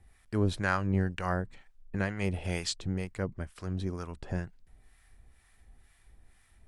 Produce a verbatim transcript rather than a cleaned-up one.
It was now near dark, and I made haste to make up my flimsy little tent.